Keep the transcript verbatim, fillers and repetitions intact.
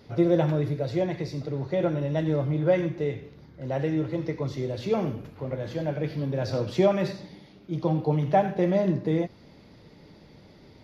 A partir de las modificaciones que se introdujeron en el año dos mil veinte en la Ley de Urgente Consideración con relación al régimen de las adopciones y concomitantemente